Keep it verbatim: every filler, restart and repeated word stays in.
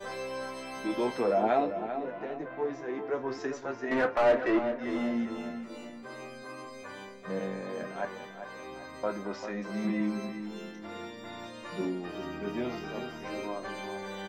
do doutorado e até depois aí para vocês fazerem a parte aí de é, a, a de vocês de do meu Deus do céu.